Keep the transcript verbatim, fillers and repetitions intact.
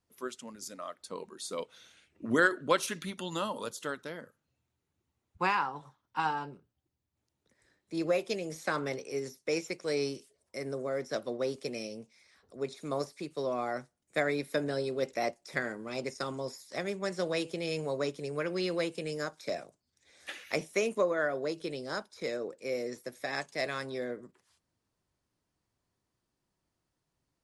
The first one is in October. So where, what should people know? Let's start there. Well, um, the Awakening Summit is basically, in the words of awakening, which most people are very familiar with that term, right? It's almost everyone's awakening, awakening. What are we awakening up to? I think what we're awakening up to is the fact that on your